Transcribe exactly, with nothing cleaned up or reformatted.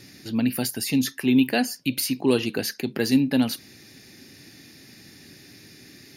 les manifestacions clíniques i psicològiques que presenten els pacients.